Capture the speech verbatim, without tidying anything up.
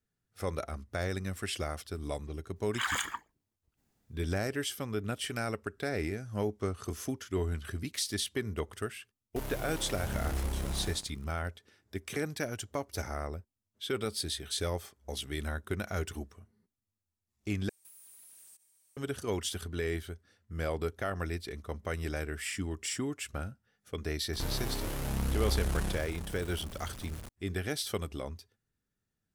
van de aan peilingen verslaafde landelijke politiek. De leiders van de nationale partijen hopen, gevoed door hun gewiekste spindokters, op de uitslagenavond van zestien maart de krenten uit de pap te halen, zodat ze zichzelf als winnaar kunnen uitroepen. In Leiden zijn we de grootste gebleven, meldde Kamerlid en campagneleider Sjoerd Sjoerdsma van D zesenzestig, terwijl zijn partij in tweeduizend achttien in de rest van het land